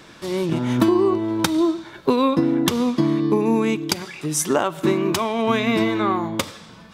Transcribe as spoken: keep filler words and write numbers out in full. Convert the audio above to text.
Ooh, ooh, ooh, ooh, ooh, we got this love thing going on.